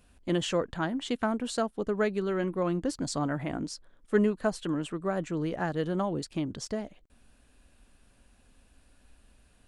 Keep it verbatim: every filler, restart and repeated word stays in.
In a short time she found herself with a regular and growing business on her hands, for new customers were gradually added and always came to stay.